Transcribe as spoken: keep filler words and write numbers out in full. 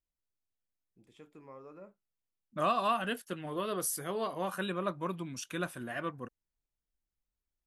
انت شفت الموضوع ده؟ اه اه عرفت الموضوع ده، بس هو هو خلي بالك برضو المشكله في اللعيبه